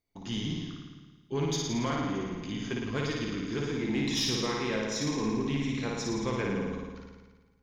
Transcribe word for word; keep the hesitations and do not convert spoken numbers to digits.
und Humanbiologie finden heute die Begriffe genetische Variation und Modifikation Verwendung.